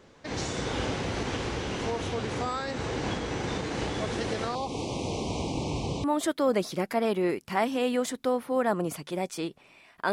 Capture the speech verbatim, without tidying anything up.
four forty-five.ソロモン諸島で開かれる太平洋諸島フォーラムに先立ち、